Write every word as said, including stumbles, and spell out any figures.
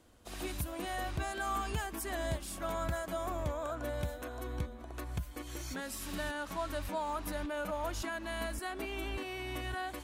که توی ولایتش را نداره، مثل خود فاطمه روشن ضمیره.